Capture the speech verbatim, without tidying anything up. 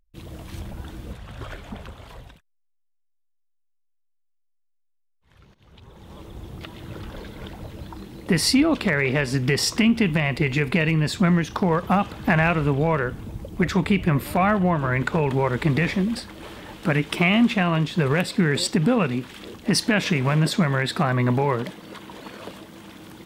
The seal carry has the distinct advantage of getting the swimmer's core up and out of the water, which will keep him far warmer in cold water conditions. But it can challenge the rescuer's stability, especially when the swimmer is climbing aboard.